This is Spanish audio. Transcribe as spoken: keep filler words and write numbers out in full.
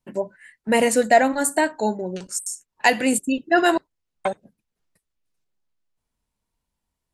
me resultaron hasta cómodos. Al principio me